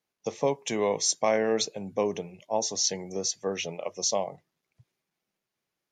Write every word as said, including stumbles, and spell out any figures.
The folk duo Spires and Boden also sing this version of the song.